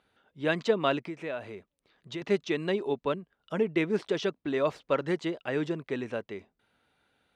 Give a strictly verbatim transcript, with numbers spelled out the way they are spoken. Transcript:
यांच्या मालकीचे आहे, जेथे चेन्नई ओपन आणि डेव्हिस चषक प्लेऑफ स्पर्धेचे आयोजन केले जाते.